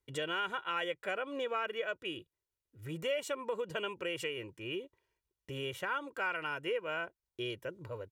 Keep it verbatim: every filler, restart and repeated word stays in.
जनाः आयकरं निवार्य अपि विदेशं बहु धनं प्रेषयन्ति, तेषां कारणादेव एतत् भवति।